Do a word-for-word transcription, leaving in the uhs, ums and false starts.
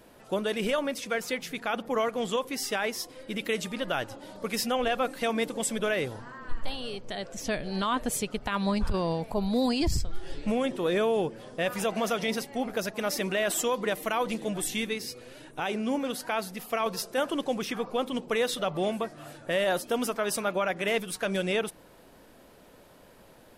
quando ele realmente estiver certificado por órgãos oficiais e de credibilidade, porque senão leva realmente o consumidor a erro. Tem, nota-se que está muito comum isso? Muito. Eu é, fiz algumas audiências públicas aqui na Assembleia sobre a fraude em combustíveis. Há inúmeros casos de fraudes, tanto no combustível quanto no preço da bomba. É, estamos atravessando agora a greve dos caminhoneiros.